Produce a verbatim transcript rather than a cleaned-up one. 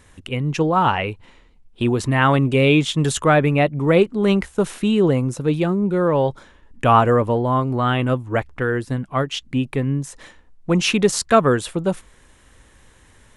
In July, he was now engaged in describing at great length the feelings of a young girl, daughter of a long line of rectors and archdeacons, when she discovers for the